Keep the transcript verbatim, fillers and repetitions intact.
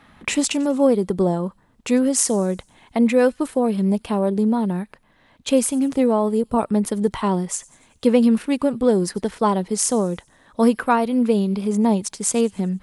Tristram avoided the blow, drew his sword, and drove before him the cowardly monarch, chasing him through all the apartments of the palace, giving him frequent blows with the flat of his sword, while he cried in vain to his knights to save him.